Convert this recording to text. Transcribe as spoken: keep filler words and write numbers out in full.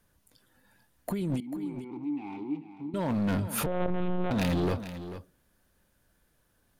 Quindi, quindi i cardinali non formano un anello.